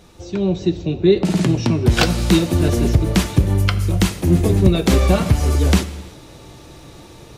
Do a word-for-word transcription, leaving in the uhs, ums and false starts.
Si on s'est trompé, on change de sens et hop, là ça se fait tout seul. Une fois qu'on a fait ça, c'est bien.